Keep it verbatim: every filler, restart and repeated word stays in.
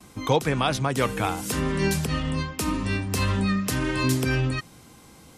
COPE más Mallorca.